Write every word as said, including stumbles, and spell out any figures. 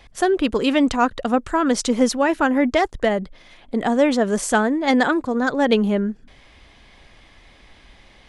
Some people even talked of a promise to his wife on her deathbed, and others of the son and the uncle not letting him.